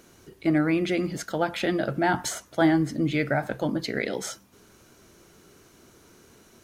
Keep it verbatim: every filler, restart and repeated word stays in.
in arranging his collection of maps, plans, and geographical materials.